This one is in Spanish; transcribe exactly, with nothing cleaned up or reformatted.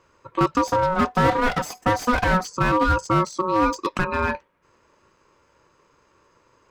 Platos en Inglaterra, Escocia, Australia, Estados Unidos y Canadá.